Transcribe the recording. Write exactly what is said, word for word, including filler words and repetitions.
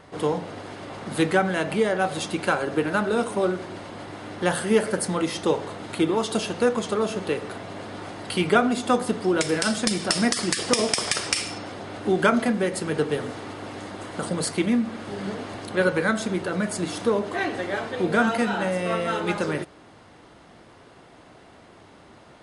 אותו, וגם להגיע אליו זה שתיקה. בן אדם לא יכול להכריח את עצמו לשתוק. כאילו או שאתה שותק או שאתה לא שותק. כי גם לשתוק זה פעולה. בן אדם שמתאמץ לשתוק, הוא גם כן בעצם מדבר. אנחנו מסכימים? בן אדם שמתאמץ לשתוק, הוא גם כן מתאמץ.